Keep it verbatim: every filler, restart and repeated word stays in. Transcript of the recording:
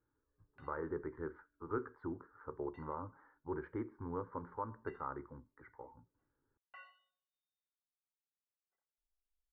Weil der Begriff Rückzug verboten war, wurde stets nur von Frontbegradigung gesprochen.